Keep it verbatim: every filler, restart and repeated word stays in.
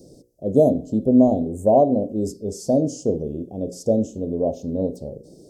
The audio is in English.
Again, keep in mind, Wagner is essentially an extension of the Russian military.